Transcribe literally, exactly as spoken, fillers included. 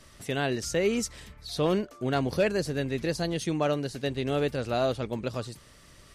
Nacional seis son una mujer de setenta y tres años y un varón de setenta y nueve trasladados al complejo asistencial